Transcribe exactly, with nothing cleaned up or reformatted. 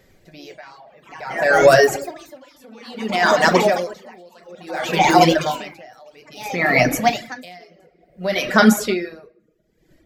to be about if we got there was, so, so, so, so what do you do now? Now that you have all the tools, like what do you actually do in the moment to elevate the experience? When it comes to, when it comes to